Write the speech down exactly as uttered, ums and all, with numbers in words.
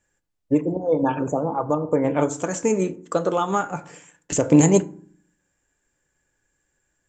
Gitu nih. Nah, misalnya abang pengen out stress nih di kantor lama, ah, bisa pindah nih